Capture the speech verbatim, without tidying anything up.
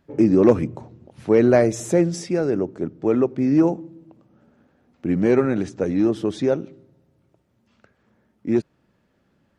ideológico, fue la esencia de lo que el pueblo pidió, primero en el estallido social,